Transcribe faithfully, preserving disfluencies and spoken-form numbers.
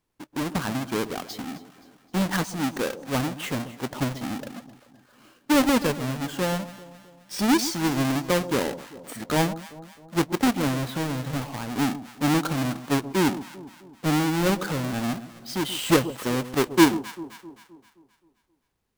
无法理解的表情，因为他是一个完全不通情人。又或者比如说，其实我们都有子宫，也不代表我们所有人都会怀孕，我们可能不孕，我们也有可能是选择不孕。